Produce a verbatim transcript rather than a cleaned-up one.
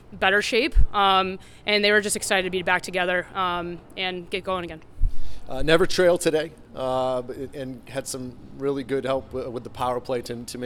better shape, um, and they were just excited to be back together um, and get going again. Uh, never trailed today, uh, and had some really good help with the power play to, to make